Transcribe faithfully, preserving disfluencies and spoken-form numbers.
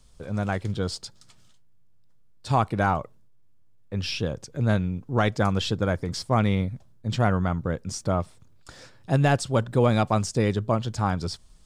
and then I can just talk it out and shit, and then write down the shit that I think's funny and try and remember it and stuff. And that's what going up on stage a bunch of times is